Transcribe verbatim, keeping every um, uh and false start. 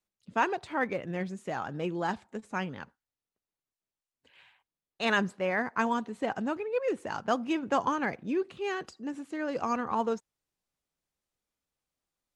if I'm at Target and there's a sale and they left the sign up and I'm there, I want the sale, and they're going to give me the sale. They'll give, they'll honor it. You can't necessarily honor all those